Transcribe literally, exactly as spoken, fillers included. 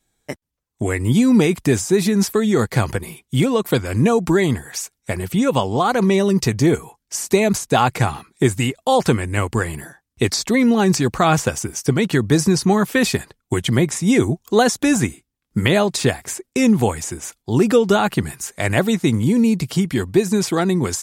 When you make decisions for your company, you look for the no-brainers. And if you have a lot of mailing to do, Stamps dot com is the ultimate no-brainer. It streamlines your processes to make your business more efficient, which makes you less busy. Mail checks, invoices, legal documents, and everything you need to keep your business running with